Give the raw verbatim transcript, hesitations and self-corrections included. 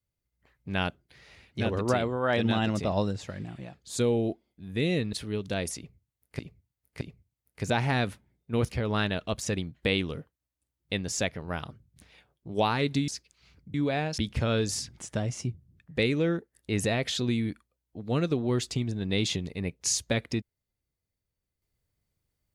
Not, yeah, not we're right. We're right in line with all this right now. Yeah. So then it's real dicey, because I have North Carolina upsetting Baylor in the second round. Why do you ask? Because it's dicey. Baylor is actually one of the worst teams in the nation in expected